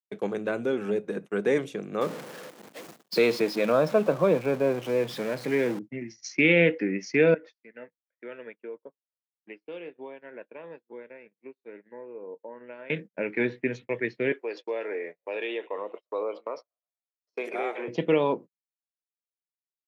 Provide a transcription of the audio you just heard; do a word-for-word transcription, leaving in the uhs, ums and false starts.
recomendando el Red Dead Redemption, ¿no? Sí, sí, sí, no, es alta joya Red Dead Redemption, ha salido en dos mil diecisiete, dieciocho, si no, si no me equivoco. La historia es buena, la trama es buena, incluso el modo online, al que a veces tienes su propia historia, puedes jugar eh, cuadrilla con otros jugadores más. Sí, increíble. Sí, pero